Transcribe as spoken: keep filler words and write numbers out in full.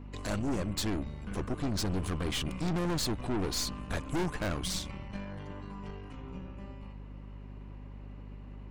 and the M two. For bookings and information, email us or call us at York House.